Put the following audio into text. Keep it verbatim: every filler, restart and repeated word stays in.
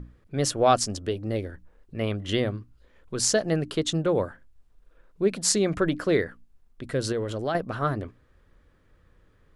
Miss Watson's big nigger, named Jim, was setting in the kitchen door. We could see him pretty clear, because there was a light behind him.